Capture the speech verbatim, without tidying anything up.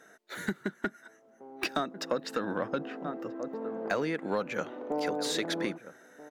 Can't touch the Rog. Can't touch the Rog. Elliot Rodger killed six people.